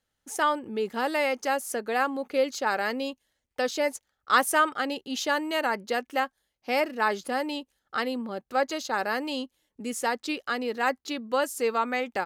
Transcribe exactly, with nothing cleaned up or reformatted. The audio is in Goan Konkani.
सावन मेघालयाच्या सगळ्या मुखेल शारांनी तशेंच आसाम आनी ईशान्य राज्यांतल्या हेर राजधानी आनी म्हत्वाच्या शारांनीय दिसाची आनी रातची बस सेवा मेळटा.